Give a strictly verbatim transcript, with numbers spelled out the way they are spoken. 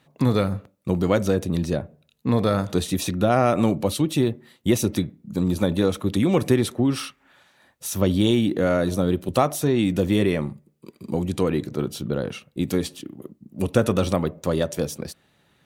Ну да. Но убивать за это нельзя. Ну да. То есть и всегда, ну, по сути, если ты, не знаю, делаешь какой-то юмор, ты рискуешь своей, не знаю, репутацией и доверием аудитории, которую ты собираешь. И то есть вот это должна быть твоя ответственность.